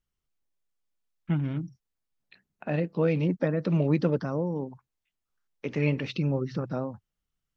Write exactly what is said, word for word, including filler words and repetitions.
हम्म। अरे कोई नहीं, पहले तो मूवी तो बताओ। इतनी इंटरेस्टिंग मूवीज तो बताओ।